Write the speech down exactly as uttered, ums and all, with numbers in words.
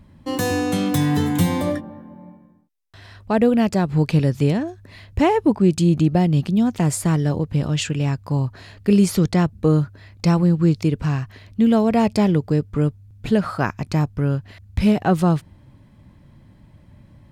ဝါဒုနာတာဖိုခဲလတဲ့ဖဲဘူကွီဒီဒီဘာနေကညောတာဆာလောအဖေဩစတြေးလျကိုဂလီဆိုတာပဒါဝင်ဝေတိဖာနူလောဝဒတာလိုကွဲပရဖလခအတာပရဖဲအဗ